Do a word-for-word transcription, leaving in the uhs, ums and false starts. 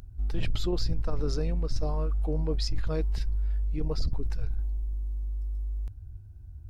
Três pessoas sentadas em uma sala com uma bicicleta e uma scooter.